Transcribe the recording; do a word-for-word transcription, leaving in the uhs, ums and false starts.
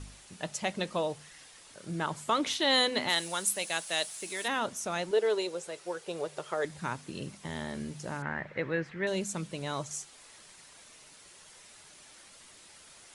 a technical malfunction. And once they got that figured out, so I literally was like working with the hard copy, and uh, it was really something else.